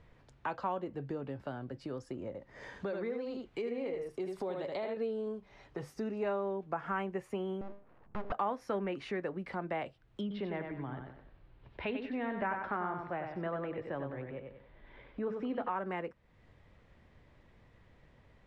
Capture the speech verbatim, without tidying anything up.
I called it the building fund, but you'll see it. But, but really, it is. It's, it's for, for the, the editing, the studio, behind the scenes. Also, make sure that we come back each, each and every, every month. month. Patreon.com slash Melanated Celebrated. You'll see the automatic